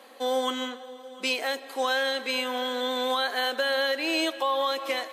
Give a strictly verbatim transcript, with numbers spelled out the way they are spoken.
بأكواب وأباريق وكأس